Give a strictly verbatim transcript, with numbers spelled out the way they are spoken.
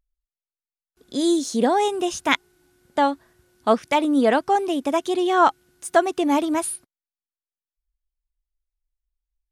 いい披露宴でしたとお二人に喜んでいただけるよう努めてまいります。